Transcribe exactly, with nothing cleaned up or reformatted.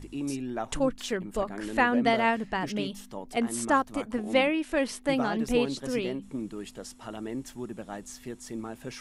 torture book found that out about me and stopped it the very first thing on page three.